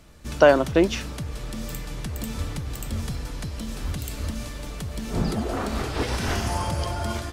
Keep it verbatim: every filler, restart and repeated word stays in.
Tá aí na frente.